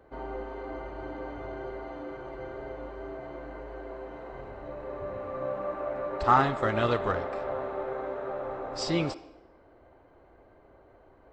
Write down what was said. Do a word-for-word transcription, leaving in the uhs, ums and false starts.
Time for another break. Seeing